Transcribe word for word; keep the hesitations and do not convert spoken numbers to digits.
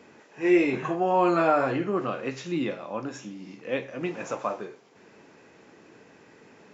hey come on lah you know or not actually ah honestly I I mean as a father